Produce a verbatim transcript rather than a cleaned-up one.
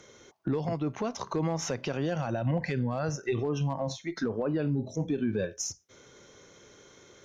Laurent Depoitre commence sa carrière à la Montcainoise et rejoint ensuite le Royal Moucron Péruwelz.